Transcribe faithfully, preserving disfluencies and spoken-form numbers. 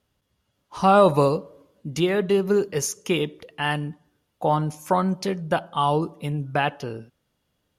However, Daredevil escaped and confronted the Owl in battle.